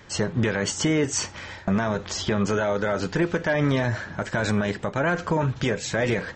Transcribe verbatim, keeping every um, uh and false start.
берасцеец. Нават ён задаў адразу тры пытання, адкажам на іх па парадку. Першы, Олег,